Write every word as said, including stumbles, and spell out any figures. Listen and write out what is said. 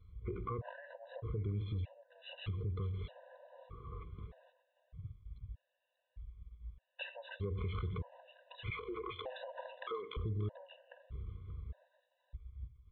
et pas prendre des décisions de contact. Je vous approcherai pas. Je trouve que c'est un trop beau.